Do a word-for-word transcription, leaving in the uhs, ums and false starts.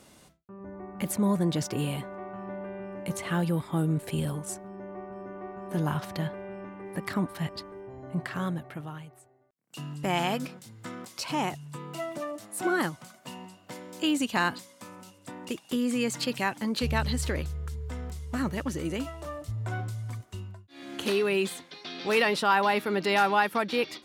It's more than just air. It's how your home feels. The laughter, the comfort and calm it provides. Bag, tap, smile. EasyCart. The easiest checkout in checkout history. Wow, that was easy. Kiwis. We don't shy away from a D I Y project.